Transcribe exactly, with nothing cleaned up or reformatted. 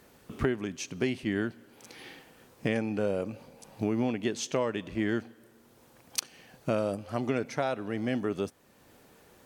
a privilege to be here, and uh, we want to get started here. Uh, I'm going to try to remember the